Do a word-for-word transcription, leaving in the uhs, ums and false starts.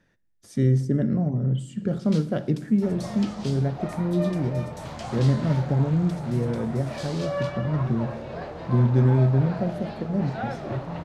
C'est c'est maintenant euh, super simple de le faire. Et puis il y a aussi euh, la technologie. Il y a, il y a maintenant des thermomix, des, euh, des air fryers qui permettent de, de, de ne, de ne pas le faire quand même.